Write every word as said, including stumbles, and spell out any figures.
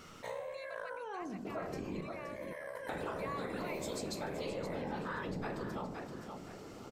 Buiten, buiten, buiten, buiten, buiten, buiten, buiten, buiten, buiten, buiten,